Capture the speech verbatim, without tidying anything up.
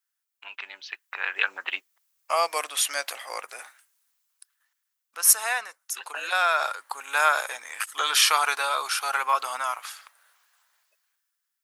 ممكن يمسك ريال مدريد. اه برضو سمعت الحوار ده، بس هانت كلها كلها يعني خلال الشهر ده او الشهر اللي بعده هنعرف.